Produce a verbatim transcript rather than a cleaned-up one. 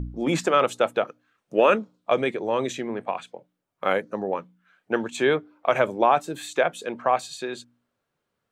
least amount of stuff done. One, I would make it long as humanly possible. All right, number one. Number two, I would have lots of steps and processes